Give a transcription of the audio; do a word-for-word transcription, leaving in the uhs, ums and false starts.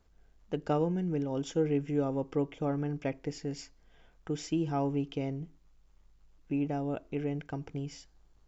The government will also review our procurement practices to see how we can weed out errant companies.